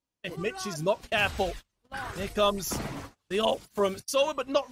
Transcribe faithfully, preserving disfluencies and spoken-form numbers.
If Mitch is not careful, here comes the ult from Solo, but not